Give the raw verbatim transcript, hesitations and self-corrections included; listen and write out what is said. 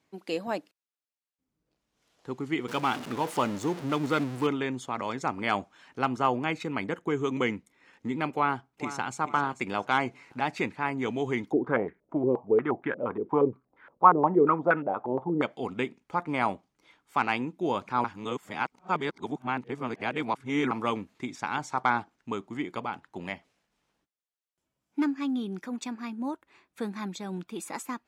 kế hoạch. Thưa quý vị và các bạn, góp phần giúp nông dân vươn lên xóa đói giảm nghèo, làm giàu ngay trên mảnh đất quê hương mình. Những năm qua, thị xã Sapa, tỉnh Lào Cai đã triển khai nhiều mô hình cụ thể phù hợp với điều kiện ở địa phương. Qua đó, nhiều nông dân đã có thu nhập ổn định, thoát nghèo. Phản ánh của Thao Ngơ Phé Át Pha Biết của Vũ Man Thế và Giá Đêm Ngọc Hi làm rồng, thị xã Sapa. Mời quý vị và các bạn cùng nghe. Năm hai nghìn không trăm hai mươi mốt, phường Hàm Rồng, thị xã Sapa